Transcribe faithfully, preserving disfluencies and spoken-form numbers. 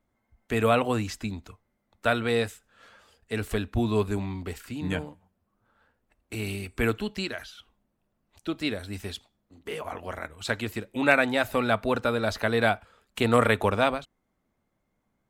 pero algo distinto. Tal vez el felpudo de un vecino, eh, pero tú tiras, tú tiras, dices, veo algo raro. O sea, quiero decir, un arañazo en la puerta de la escalera que no recordabas.